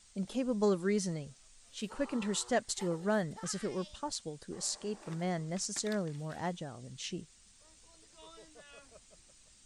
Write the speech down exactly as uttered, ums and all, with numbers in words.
Incapable of reasoning, she quickened her steps to a run as if it were possible to escape a man necessarily more agile than she.